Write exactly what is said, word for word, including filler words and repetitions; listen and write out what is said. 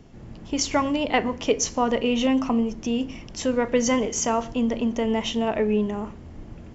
He strongly advocates for the Asian community to represent itself in the International arena.